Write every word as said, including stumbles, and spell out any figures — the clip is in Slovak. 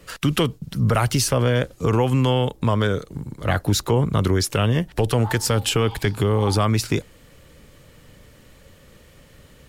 Tuto v Bratislave rovno máme Rakúsko na druhej strane. Potom, keď sa človek tak zamyslí,